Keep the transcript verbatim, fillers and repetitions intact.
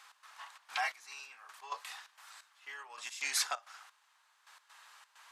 magazine or book. Here we'll just use a